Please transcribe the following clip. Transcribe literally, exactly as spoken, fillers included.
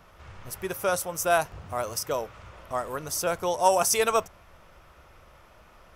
Let's be the first ones there. All right, let's go. All right, we're in the circle. Oh, I see another...